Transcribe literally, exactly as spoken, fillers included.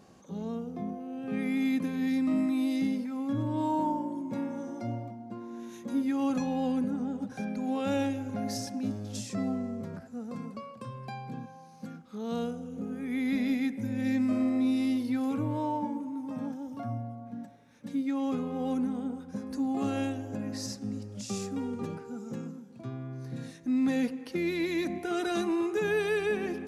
Ay de mi Llorona, Llorona, tú eres mi chunca. Ay de mi Llorona, Llorona, tú eres mi chunca. Me quitarán de